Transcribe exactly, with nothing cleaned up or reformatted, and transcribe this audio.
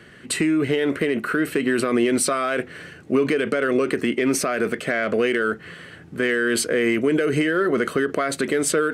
Two hand-painted crew figures on the inside. We'll get a better look at the inside of the cab later. There's a window here with a clear plastic insert,